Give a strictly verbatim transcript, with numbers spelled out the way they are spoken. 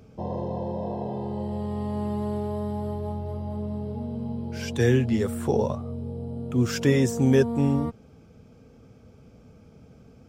Stell dir vor, du stehst mitten